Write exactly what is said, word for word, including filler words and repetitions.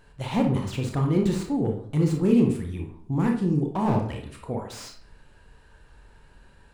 The headmaster's gone into school and is waiting for you, marking you all late, of course.